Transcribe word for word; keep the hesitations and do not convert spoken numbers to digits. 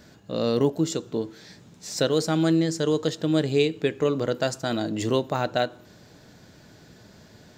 रोखू शकतो. सर्वसामान्य सर्व कस्टमर हे पेट्रोल भरत असताना झिरो पाहतात,